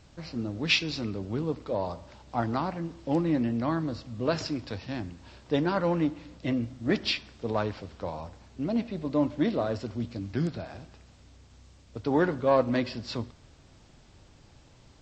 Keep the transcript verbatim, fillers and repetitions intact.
and the wishes and the will of God are not an, only an enormous blessing to Him. They not only enrich the life of God, and many people don't realize that we can do that, but the Word of God makes it so